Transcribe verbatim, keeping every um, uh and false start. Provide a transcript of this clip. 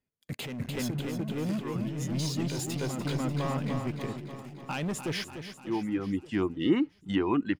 Kennst du drin, wie sich das Thema entwickelt? Eines der Yomi Yomi Yomi, Yon les